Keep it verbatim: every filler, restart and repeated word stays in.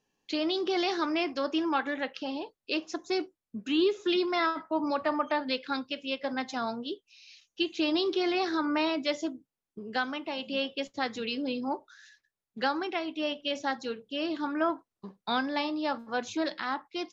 Training के लिए हमने दो तीन मॉडल रखे हैं। एक सबसे ब्रीफली मैं आपको मोटा मोटा रेखांकित ये करना चाहूंगी कि ट्रेनिंग के लिए हमें, जैसे गवर्नमेंट आईटीआई के साथ जुड़ी हुई हूँ, गवर्नमेंट आईटीआई के साथ जुड़ के हम लोग ऑनलाइन या वर्चुअल ऐप के